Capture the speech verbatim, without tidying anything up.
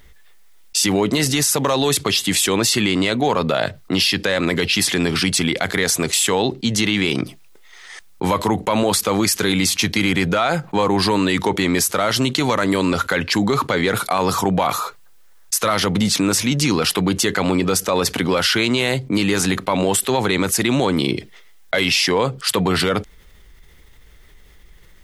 Сегодня здесь собралось почти все население города, не считая многочисленных жителей окрестных сел и деревень. Вокруг помоста выстроились в четыре ряда вооруженные копьями стражники в вороненных кольчугах поверх алых рубах. Стража бдительно следила, чтобы те, кому не досталось приглашения, не лезли к помосту во время церемонии, а еще, чтобы жертв